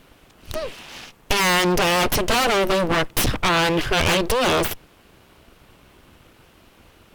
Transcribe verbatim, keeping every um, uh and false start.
And uh, together they worked on her ideas.